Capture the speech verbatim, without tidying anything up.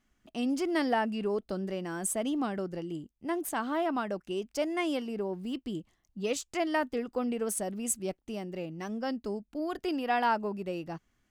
ಎಂಜಿನ್ನಲ್ಲಾಗಿರೋ ತೊಂದ್ರೆನ ಸರಿ ಮಾಡೋದ್ರಲ್ಲಿ ನಂಗ್ ಸಹಾಯ ಮಾಡೋಕೆ ಚೆನ್ನೈಯಲ್ಲಿರೋ ವಿ.ಪಿ. ಎಷ್ಟೆಲ್ಲ ತಿಳ್ಕೊಂಡಿರೋ ಸರ್ವಿಸ್ ವ್ಯಕ್ತಿ ಅಂದ್ರೆ ನಂಗಂತೂ ಪೂರ್ತಿ ನಿರಾಳ ಆಗೋಗಿದೆ ಈಗ.